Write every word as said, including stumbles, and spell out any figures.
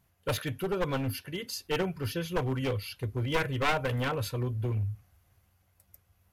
L'escriptura de manuscrits era un procés laboriós que podia arribar a danyar la salut d'un.